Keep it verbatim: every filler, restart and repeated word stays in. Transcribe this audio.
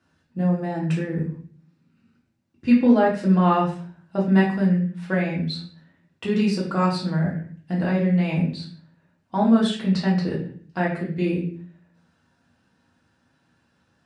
no man drew. People like the moth of Mechlin frames, duties of gossamer and eider names, almost contented I could be.